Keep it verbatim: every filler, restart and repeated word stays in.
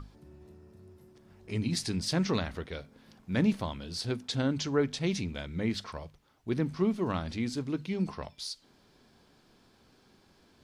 In Eastern Central Africa, many farmers have turned to rotating their maize crop with improved varieties of legume crops.